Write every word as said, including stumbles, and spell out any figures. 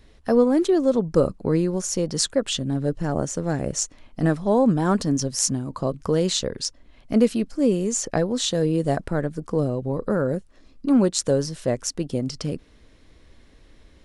I will lend you a little book where you will see a description of a palace of ice and of whole mountains of snow called glaciers, and if you please, I will show you that part of the globe or earth in which those effects begin to take place.